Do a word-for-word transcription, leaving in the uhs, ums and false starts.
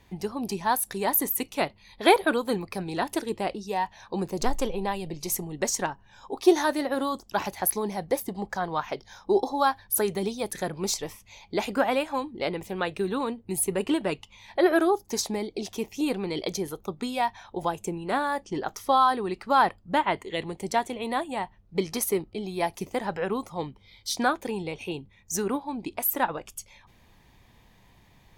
عندهم جهاز قياس السكر، غير عروض المكملات الغذائية ومنتجات العناية بالجسم والبشرة. وكل هذه العروض راح تحصلونها بس بمكان واحد، وهو صيدلية غرب مشرف. لحقوا عليهم، لأن مثل ما يقولون من سبق لبق. العروض تشمل الكثير من الأجهزة الطبية وفيتامينات للأطفال والكبار، بعد غير منتجات العناية بالجسم اللي يا كثرها بعروضهم. شناطرين للحين، زوروهم بأسرع وقت.